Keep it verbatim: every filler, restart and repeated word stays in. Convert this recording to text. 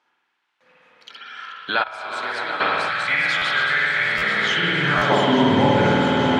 La asociación tiene su sede en